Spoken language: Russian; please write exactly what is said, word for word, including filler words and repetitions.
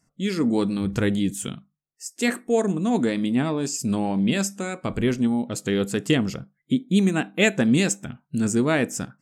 ежегодную традицию. С тех пор многое менялось, но место по-прежнему остается тем же. И именно это место называется